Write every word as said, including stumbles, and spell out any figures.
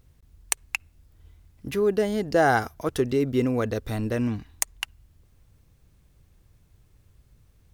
Dwoodɛn yɛ da a ɔtɔ do ebien wɔ dapɛndan mu.